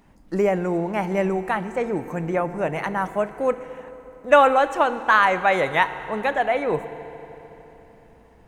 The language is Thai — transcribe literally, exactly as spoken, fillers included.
เรียนรู้ไงเรียนรู้การที่จะอยู่คนเดียวเผื่อในอนาคตกูโดนรถชนตายไปอย่างเงี้ยมันก็จะได้อยู่